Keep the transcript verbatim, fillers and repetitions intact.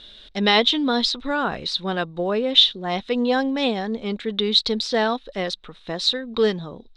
Imagine my surprise when a boyish, laughing young man introduced himself as Professor Glenholdt.